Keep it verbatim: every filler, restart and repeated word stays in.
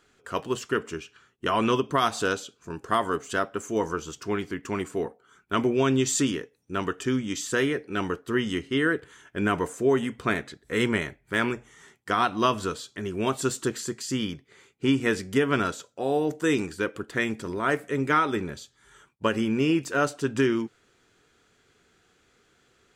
A couple of scriptures. Y'all know the process from Proverbs chapter four, verses twenty through twenty-four. Number one, you see it. Number two, you say it. Number three, you hear it. And number four, you plant it. Amen. Family, God loves us and he wants us to succeed. He has given us all things that pertain to life and godliness, but he needs us to do